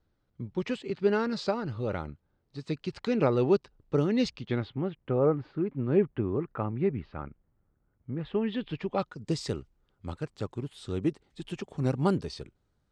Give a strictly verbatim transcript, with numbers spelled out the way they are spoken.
بہٕ چھس اطمینانہٕ سان حٲران ز ژےٚ کتھ کٔنۍ رلٲوتھ پرٲنس کچنس منٛز ٹٲلن سۭتۍ نٔوۍ ٹٲل کامیٲبی سان۔ مےٚ سوٗنچ ز ژٕ چھکھ اکھ دٔسل، مگر ژےٚ کوٚرتھ ثٲبت ز ژٕ چھکھ ہنر مند دٔسل۔